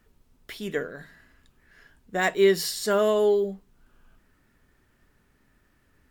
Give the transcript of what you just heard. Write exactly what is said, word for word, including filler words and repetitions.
Peter that is so